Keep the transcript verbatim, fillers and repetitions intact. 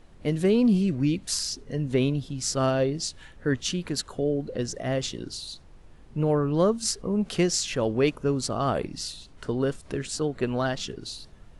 In vain he weeps, in vain he sighs, her cheek is cold as ashes, nor love's own kiss shall wake those eyes to lift their silken lashes.